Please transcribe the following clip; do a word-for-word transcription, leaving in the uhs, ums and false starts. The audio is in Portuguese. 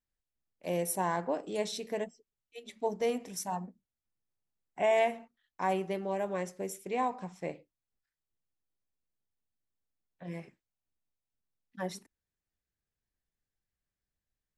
essa água e a xícara fica quente por dentro, sabe? É, aí demora mais para esfriar o café. É, mas